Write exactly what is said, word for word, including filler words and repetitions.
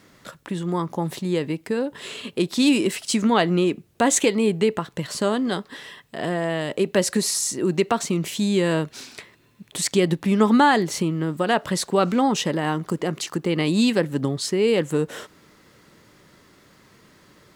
plus ou moins en conflit avec eux, et qui, effectivement, elle n'est, parce qu'elle n'est aidée par personne, euh, et parce qu'au départ, c'est une fille... Euh, tout ce qu'il y a de plus normal, c'est une, voilà, presque oie blanche. Elle a un, côté, un petit côté naïf, elle veut danser, elle veut